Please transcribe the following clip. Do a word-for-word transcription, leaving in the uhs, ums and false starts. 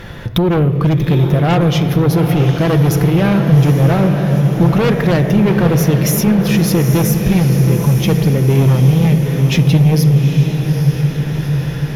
Tură, critică literară și filosofie, care descria, în general, lucrări creative care se extind și se desprind de conceptele de ironie și cinism